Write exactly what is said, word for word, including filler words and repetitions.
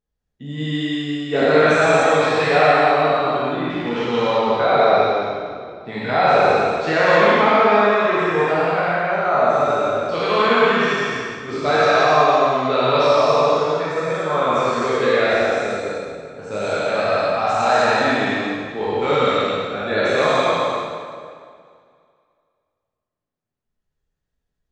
E atravessar a ponte, chegar lá no ponto turístico, onde meu avô casa, tenho casa, tinha alguém pagando pra eles voltarem pra casa dela, sabe? Só que eu não lembro disso. Meus pais falavam, os avós falavam, só que eu não tenho essa memória. Você chegou a pegar essa, essa, essa aquela passagem ali do voltando na aviação?